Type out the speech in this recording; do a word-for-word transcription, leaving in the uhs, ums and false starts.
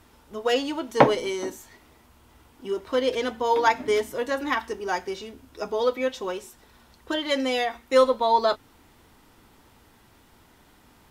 the way you would do it is you would put it in a bowl like this, or it doesn't have to be like this. You a bowl of your choice. Put it in there, fill the bowl up.